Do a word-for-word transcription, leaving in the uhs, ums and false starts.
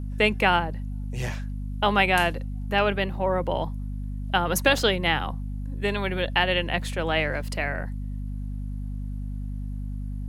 Thank God. Yeah. Oh my God, that would have been horrible. Um, especially now. Then it would have added an extra layer of terror.